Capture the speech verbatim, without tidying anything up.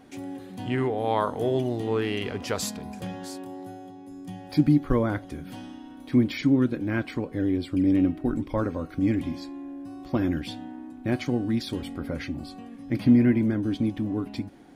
You are only adjusting things. To be proactive, to ensure that natural areas remain an important part of our communities, planners, natural resource professionals, and community members need to work together.